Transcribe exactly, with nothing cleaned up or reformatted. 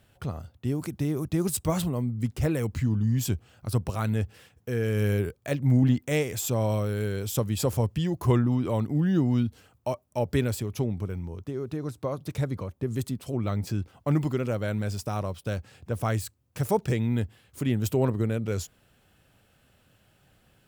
Klar. Det er, jo, det, er jo, det er jo et spørgsmål om, vi kan lave pyrolyse, altså brænde øh, alt muligt af, så, øh, så vi så får biokul ud og en olie ud, og, og binder C O to på den måde. Det er jo, det er jo et spørgsmål, det kan vi godt. Det er vist i utrolig lang tid. Og nu begynder der at være en masse startups, der, der faktisk kan få pengene, fordi investorerne begynder at deres